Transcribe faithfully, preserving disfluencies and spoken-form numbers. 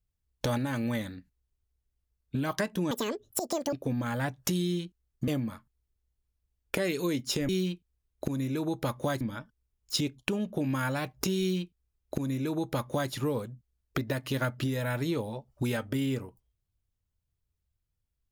Tone angwen. Loke tung acam ci kem tung kumala ti mema. Ka i oi cem ti kuni lubu pakwach ma cik tung kumala ti kuni lubu pakwach road pi dakika piera rio wi abiro.